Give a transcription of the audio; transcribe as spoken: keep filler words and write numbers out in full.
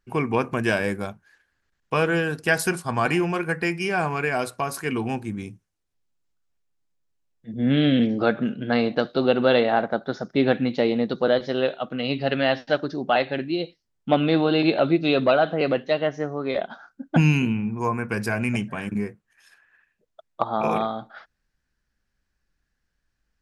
बिल्कुल, बहुत मजा आएगा। पर क्या सिर्फ हमारी उम्र घटेगी या हमारे आसपास के लोगों की भी? हम्म घट नहीं, तब तो गड़बड़ है यार, तब तो सबकी घटनी चाहिए, नहीं तो पता चले अपने ही घर में ऐसा कुछ उपाय कर दिए, मम्मी बोलेगी अभी तो ये बड़ा था, ये बच्चा कैसे हो गया। हम्म वो हमें पहचान ही नहीं पाएंगे। और हाँ।